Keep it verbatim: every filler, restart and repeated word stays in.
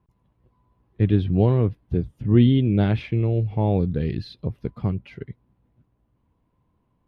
It is one of the three national holidays of the country.